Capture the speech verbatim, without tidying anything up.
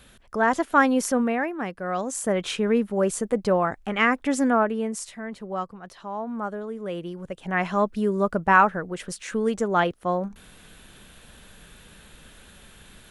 "Glad to find you so merry, my girls," said a cheery voice at the door, and actors and audience turned to welcome a tall, motherly lady with a "Can I help you?" look about her, which was truly delightful.